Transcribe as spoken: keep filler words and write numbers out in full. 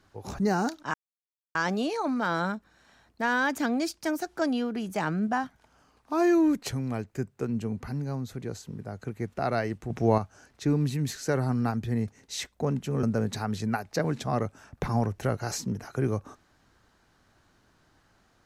뭐 하냐? 아, 아니 엄마. 나 장례식장 사건 이후로 이제 안 봐. 아유 정말 듣던 중 반가운 소리였습니다. 그렇게 딸아이 부부와 점심 식사를 하는 남편이 식곤증을 난 다음에 잠시 낮잠을 청하러 방으로 들어갔습니다. 그리고